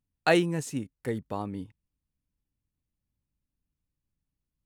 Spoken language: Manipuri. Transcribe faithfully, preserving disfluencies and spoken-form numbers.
ꯑꯩ ꯉꯁꯤ ꯀꯩ ꯄꯥꯝꯃꯤ